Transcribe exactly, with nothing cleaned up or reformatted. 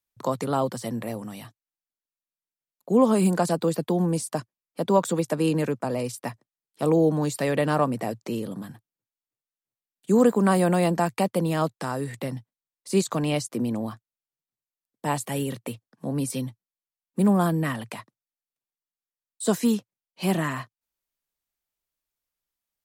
kohti lautasen reunoja. Kulhoihin kasatuista tummista ja tuoksuvista viinirypäleistä ja luumuista, joiden aromi täytti ilman. Juuri kun ajoin ojentaa käteni ja ottaa yhden, siskoni esti minua. Päästä irti, mumisin. Minulla on nälkä. Sophie, herää.